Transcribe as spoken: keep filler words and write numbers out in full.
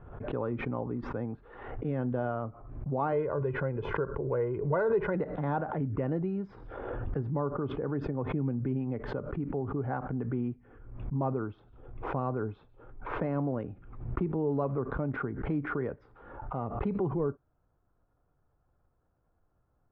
speculation, all these things. And uh, why are they trying to strip away, why are they trying to add identities as markers to every single human being except people who happen to be mothers, fathers, family, people who love their country, patriots, uh, people who are